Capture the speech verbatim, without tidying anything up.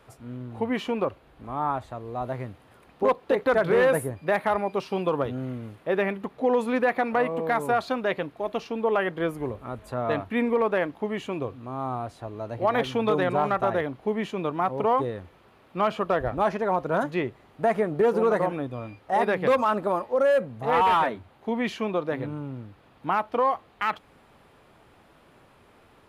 খুবই সুন্দর মাশাআল্লাহ। দেখেন প্রত্যেকটা ড্রেস দেখার মতো সুন্দর ভাই। এই দেখেন একটু ক্লোজলি দেখেন ভাই, একটু কাছে আসেন, দেখেন কত সুন্দর লাগে ড্রেসগুলো। আচ্ছা দেখেন প্রিন্টগুলো দেখেন খুবই সুন্দর মাশাআল্লাহ। দেখেন অনেক সুন্দর, দেখেন ওনাটা দেখেন খুবই সুন্দর, মাত্র নয়শো টাকা। নয়শো টাকা মাত্র? হ্যাঁ জি। দেখেন ড্রেসগুলো দেখেন একদম আনকমন। ওরে ভাই খুবই সুন্দর, দেখেন মাত্র আট